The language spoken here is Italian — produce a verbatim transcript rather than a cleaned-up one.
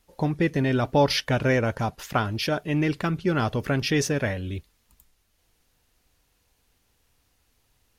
Compete nella Porsche Carrera Cup Francia e nel campionato francese rally.